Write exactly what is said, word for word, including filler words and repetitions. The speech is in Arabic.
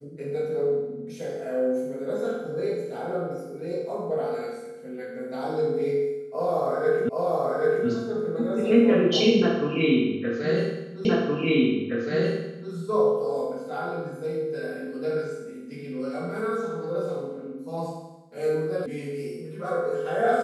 انت بتبقى بش... او في المدرسه الحكوميه بتتعلم مسؤوليه اكبر على نفسك في انك تتعلم ايه. اه لكن اه لكن مثلا في المدرسه انت الخاصه، بتشيل مسؤوليه، انت فاهم؟ مسؤوليه، انت فاهم؟ بالظبط اه بتتعلم ازاي انت المدرس بيديك الواجب. اما انا مثلا في المدرسه الخاص، المدرس بي... بتبقى الحياه